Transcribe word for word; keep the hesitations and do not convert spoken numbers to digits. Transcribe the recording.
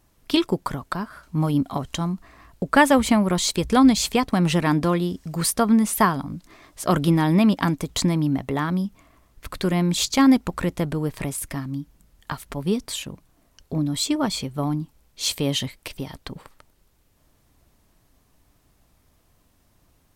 kilku krokach moim oczom ukazał się rozświetlony światłem żyrandoli gustowny salon z oryginalnymi antycznymi meblami, w którym ściany pokryte były freskami, a w powietrzu unosiła się woń świeżych kwiatów.